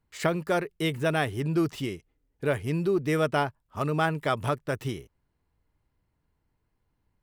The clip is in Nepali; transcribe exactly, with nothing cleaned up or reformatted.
शङ्कर एकजना हिन्दु थिए र हिन्दु देवता हनुमानका भक्त थिए।